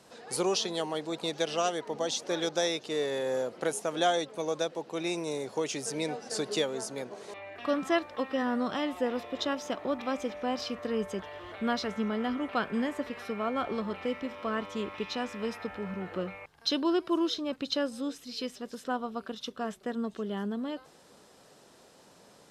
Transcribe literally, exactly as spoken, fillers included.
Зрушення в майбутній державі, побачити людей, які представляють молоде покоління і хочуть змін, суттєвих змін. Концерт «Океану Ельзи» розпочався о двадцять першій тридцять. Наша знімальна група не зафіксувала логотипів партії під час виступу групи. Чи були порушення під час зустрічі Святослава Вакарчука з тернополянами?